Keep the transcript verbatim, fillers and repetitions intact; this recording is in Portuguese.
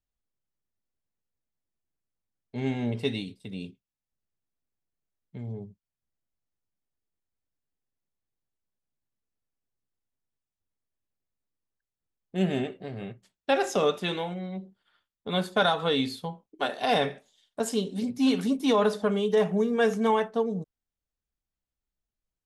Hum, entendi, entendi. Hum. Uhum, uhum. Interessante, eu não, eu não esperava isso. Mas, é, assim, vinte vinte horas pra mim ainda é ruim, mas não é tão ruim.